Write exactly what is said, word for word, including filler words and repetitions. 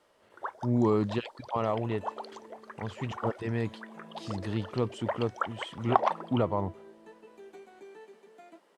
Ou heu, directement à la roulette. Ensuite, je vois des mecs qui se grillent clope sous clope, ouh là, pardon.